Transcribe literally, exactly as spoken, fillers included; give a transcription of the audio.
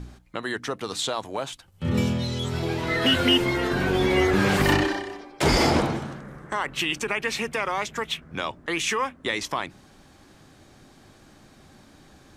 Remember your trip to the Southwest? Beep, beep. Oh, geez, did I just hit that ostrich? No. Are you sure? Yeah, he's fine.